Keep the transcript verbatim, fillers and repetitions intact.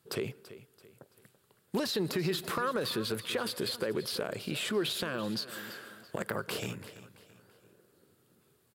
Listen to his promises of justice, they would say. He sure sounds like our King.